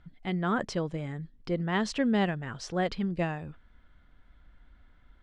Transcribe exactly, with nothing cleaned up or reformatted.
and not till then did Master Meadow Mouse let him go.